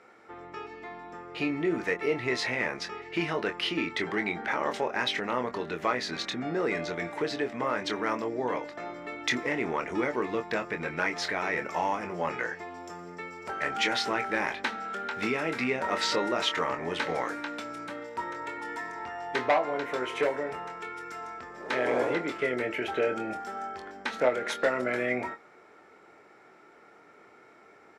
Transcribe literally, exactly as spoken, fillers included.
He knew that in his hands, he held a key to bringing powerful astronomical devices to millions of inquisitive minds around the world, to anyone who ever looked up in the night sky in awe and wonder. And just like that, the idea of Celestron was born. He bought one for his children, and he became interested and started experimenting.